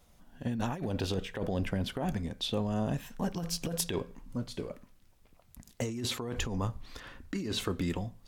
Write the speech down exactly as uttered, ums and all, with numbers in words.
And I went to such trouble in transcribing it, so uh, let, let's let's do it. Let's do it. A is for Attuma, B is for beetle,